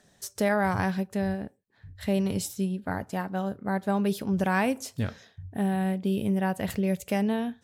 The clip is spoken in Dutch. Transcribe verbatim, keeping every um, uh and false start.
Tara eigenlijk degene is die waar het, ja, wel, waar het wel een beetje om draait. Ja. Uh, die je inderdaad echt leert kennen.